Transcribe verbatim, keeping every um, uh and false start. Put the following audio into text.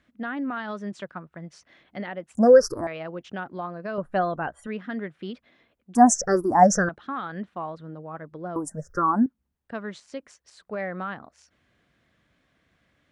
nine miles in circumference, and at its lowest area, which not long ago fell about three hundred feet, just as the ice on a pond falls when the water below is withdrawn, covers six square miles.